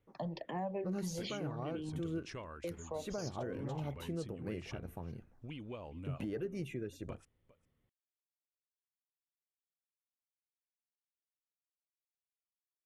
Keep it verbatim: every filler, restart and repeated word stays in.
那他西班牙就是西班牙人，他听得懂那一块的方言吗？别的地区的西班牙。